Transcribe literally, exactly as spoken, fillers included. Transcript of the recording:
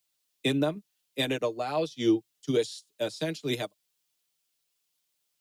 in them, and it allows you to es- essentially have